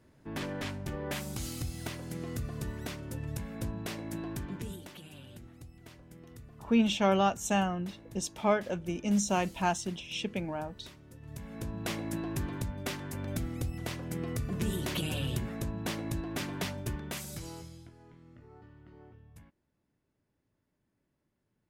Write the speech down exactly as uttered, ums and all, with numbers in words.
Queen Charlotte Sound is part of the Inside Passage shipping route.